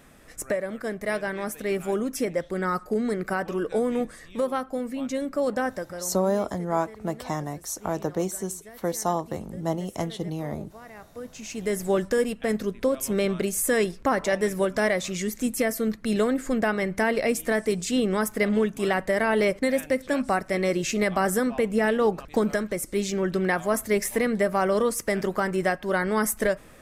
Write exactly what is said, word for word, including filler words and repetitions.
Sperăm că întreaga noastră evoluție de până acum în cadrul O N U vă va convinge încă o dată că soil and rock mechanics are the basis for solving many engineering păcii și dezvoltării pentru toți membrii săi. Pacea, dezvoltarea și justiția sunt piloni fundamentali ai strategiei noastre multilaterale. Ne respectăm partenerii și ne bazăm pe dialog. Contăm pe sprijinul dumneavoastră extrem de valoros pentru candidatura noastră.